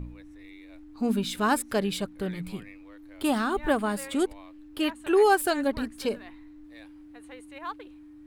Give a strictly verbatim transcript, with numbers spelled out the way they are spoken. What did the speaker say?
હું વિશ્વાસ કરી શકતો નથી કે આ પ્રવાસ જૂથ કેટલું અસંગઠિત છે.